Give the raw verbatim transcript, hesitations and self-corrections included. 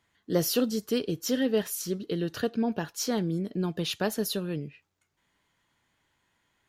La surdité est irréversible et le traitement par thiamine n'empêche pas sa survenue.